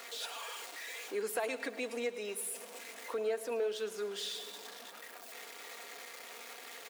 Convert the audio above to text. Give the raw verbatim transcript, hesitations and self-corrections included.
E usei o que a Bíblia disse: conhece o meu Jesus.